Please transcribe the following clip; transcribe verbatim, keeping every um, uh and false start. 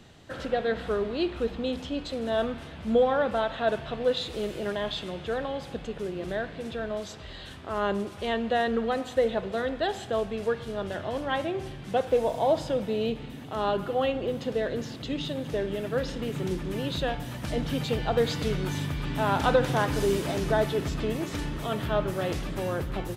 Together for a week with me teaching them more about how to publish in international journals, particularly American journals. Um, and then once they have learned this, they'll be working on their own writing, but they will also be uh, going into their institutions, their universities in Indonesia, and teaching other students, uh, other faculty and graduate students on how to write for public